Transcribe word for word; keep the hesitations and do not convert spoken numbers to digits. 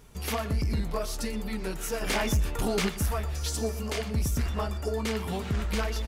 Weil die überstehen wie ne Zerreißprobe. Zwei Strophen um mich sieht man ohne Runden gleich.